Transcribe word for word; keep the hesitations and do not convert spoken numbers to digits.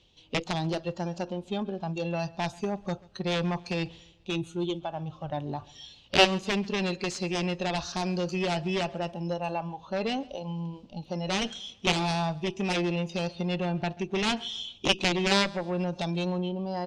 estarán ya prestando esta atención, pero también los espacios pues creemos que, que influyen para mejorarla. Es un centro en el que se viene trabajando día a día por atender a las mujeres en, en general y a las víctimas de violencia de género en particular, y quería pues bueno también unirme a